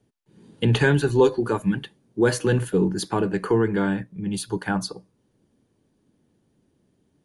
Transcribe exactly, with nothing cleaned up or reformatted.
In terms of local government, West Lindfield is part of the Ku-ring-gai Municipal Council.